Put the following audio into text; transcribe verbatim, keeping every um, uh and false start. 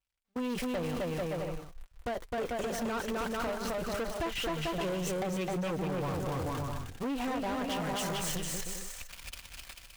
We fail, but, but, but it's not because perfection is an ignoble one. We have our chances.